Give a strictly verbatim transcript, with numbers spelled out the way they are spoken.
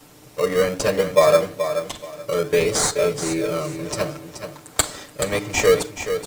or your intended bottom, bottom, or the base of the um, antenna, and making sure it's sure it's